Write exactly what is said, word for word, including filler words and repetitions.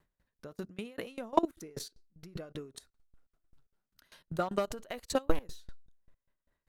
Dat het meer in je hoofd is die dat doet. Dan dat het echt zo is.